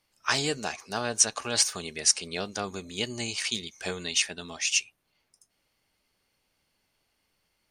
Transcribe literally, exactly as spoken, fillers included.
A jednak nawet za Królestwo Niebieskie nie oddałbym jednej chwili pełnej świadomości.